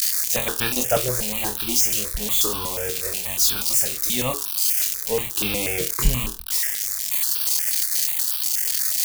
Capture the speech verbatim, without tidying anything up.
de repente estamos en una crisis incluso en, en cierto sentido, porque